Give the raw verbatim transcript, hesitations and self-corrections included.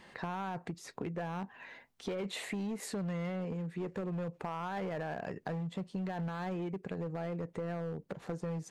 de se cuidar, que é difícil, né? Eu via pelo meu pai, era, a gente tinha que enganar ele para levar ele até para fazer um